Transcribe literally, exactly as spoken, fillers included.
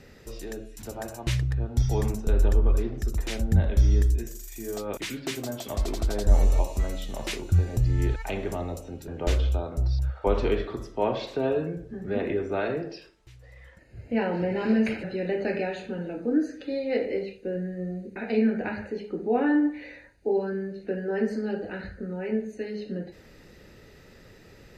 Sie dabei haben zu können und äh, darüber reden zu können, wie es ist für geflüchtete Menschen aus der Ukraine und auch Menschen aus der Ukraine, die eingewandert sind in Deutschland. Wollt ihr euch kurz vorstellen, mhm. wer ihr seid? Ja, mein Name ist Violetta Gerschmann-Labunski. Ich bin einundachtzig geboren und bin neunzehnhundertachtundneunzig mit